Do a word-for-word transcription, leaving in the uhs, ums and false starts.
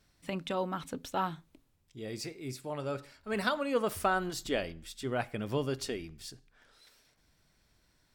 I think Joel Matip's that. Yeah, he's he's one of those. I mean, how many other fans, James, do you reckon, of other teams